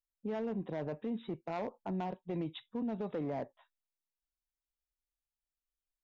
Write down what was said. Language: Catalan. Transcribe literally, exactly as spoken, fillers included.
Hi ha l'entrada principal amb arc de mig punt adovellat.